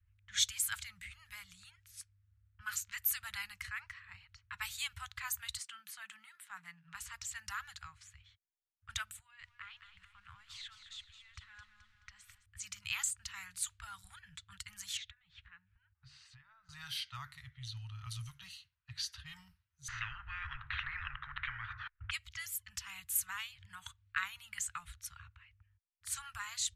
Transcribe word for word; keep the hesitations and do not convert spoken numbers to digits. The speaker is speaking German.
Du stehst auf den Bühnen Berlins, machst Witze über deine Krankheit, aber hier im Podcast möchtest du ein Pseudonym verwenden. Was hat es denn damit auf sich? Und obwohl einige von euch schon gespielt haben, dass sie den ersten Teil super rund und in sich stimmig fanden. Sehr, sehr starke Episode. Also wirklich extrem sauber und clean und gut gemacht. Gibt es in Teil zwei noch einiges aufzuarbeiten. Zum Beispiel